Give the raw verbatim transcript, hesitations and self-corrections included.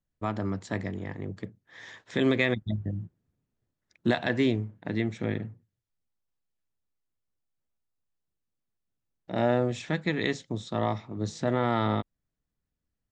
بعد ما اتسجن يعني وكده. فيلم جامد جدا. لا، قديم قديم شوية. آه مش فاكر اسمه الصراحة، بس أنا